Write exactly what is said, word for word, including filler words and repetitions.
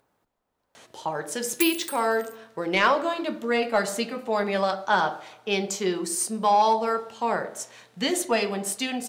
Parts of speech card. We're now going to break our secret formula up into smaller parts. This way, when students